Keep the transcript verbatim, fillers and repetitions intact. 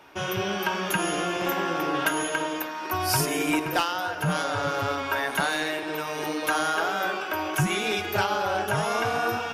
Sita